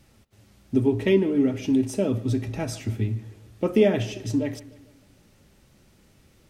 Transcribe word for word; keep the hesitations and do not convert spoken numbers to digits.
The volcano eruption itself was a catastrophe, but the ash is an ex-